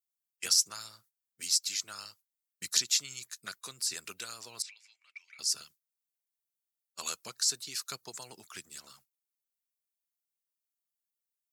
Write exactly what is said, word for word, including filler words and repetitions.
Jasná, výstižná, vykřičník na konci jen dodával slovům na důraze. Ale pak se dívka pomalu uklidnila.